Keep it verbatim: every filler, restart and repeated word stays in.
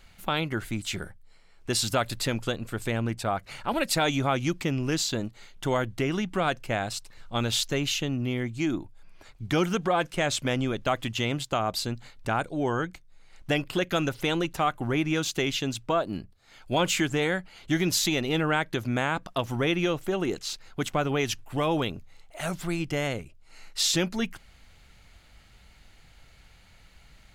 Finder feature. This is Doctor Tim Clinton for Family Talk. I want to tell you how you can listen to our daily broadcast on a station near you. Go to the broadcast menu at d r james dobson dot org, then click on the Family Talk radio stations button. Once you're there, you're going to see an interactive map of radio affiliates, which, by the way, is growing every day. Simply